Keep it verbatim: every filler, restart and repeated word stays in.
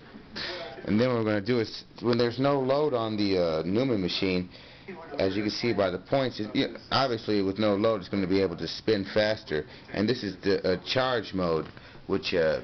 And then what we're going to do is, when there's no load on the uh, Newman machine, as you can see by the points, it, you know, obviously with no load it's going to be able to spin faster. And this is the uh, charge mode, which uh,